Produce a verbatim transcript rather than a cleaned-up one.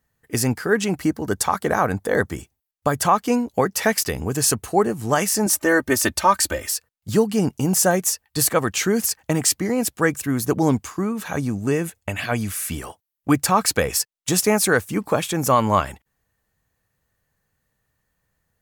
is encouraging people to talk it out in therapy. By talking or texting with a supportive, licensed therapist at Talkspace, you'll gain insights, discover truths, and experience breakthroughs that will improve how you live and how you feel. With Talkspace, just answer a few questions online.